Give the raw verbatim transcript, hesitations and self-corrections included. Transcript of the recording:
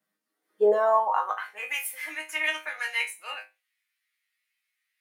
You know, I'll, maybe it's the material for my next book.